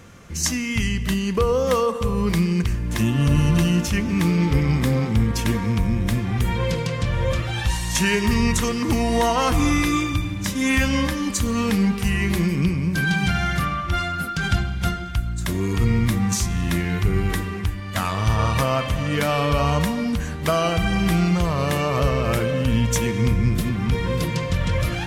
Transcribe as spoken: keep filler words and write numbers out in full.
四边无云，天清清，青春欢喜，青春景，春色加添咱爱情。